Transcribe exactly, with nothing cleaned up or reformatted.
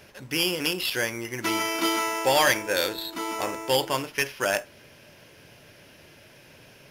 B and E string, you're going to be barring those on the, both on the fifth fret.